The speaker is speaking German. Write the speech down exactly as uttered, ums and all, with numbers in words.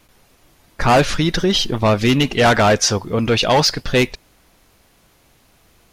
Karl Friedrich war wenig ehrgeizig und durch ausgeprägte